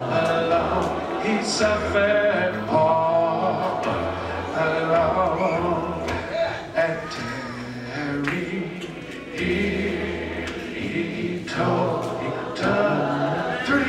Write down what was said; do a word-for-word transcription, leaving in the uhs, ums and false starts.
Alors il s'est fait fort, alors atterri, he told, he told.